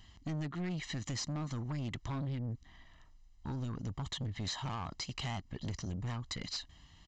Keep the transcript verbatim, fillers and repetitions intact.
and the grief of this mother weighed upon him, although at the bottom of his heart he cared but little about it.